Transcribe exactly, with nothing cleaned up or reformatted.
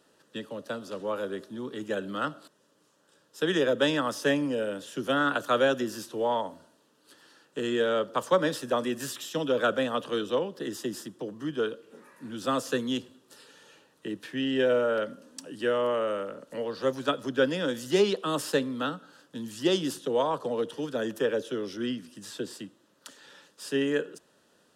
Bien content de vous avoir avec nous également. Vous savez, les rabbins enseignent souvent à travers des histoires. Et euh, parfois même, c'est dans des discussions de rabbins entre eux autres, et c'est, c'est pour but de nous enseigner. Et puis, euh, il y a, on, je vais vous, vous donner un vieil enseignement, une vieille histoire qu'on retrouve dans la littérature juive qui dit ceci. C'est